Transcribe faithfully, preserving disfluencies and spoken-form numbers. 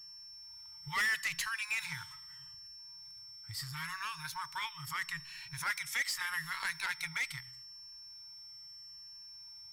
Why aren't they turning in here? He says, I don't know. That's my problem. If I can, if I can fix that, I, I, I can make it.